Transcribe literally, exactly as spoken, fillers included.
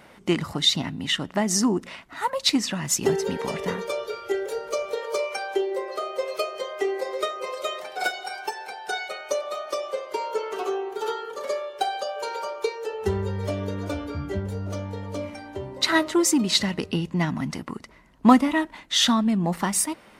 دلخوشیم میشد و زود همه چیز را از یاد میبردم. چند روزی بیشتر به عید نمانده بود. مادرم شام مفصل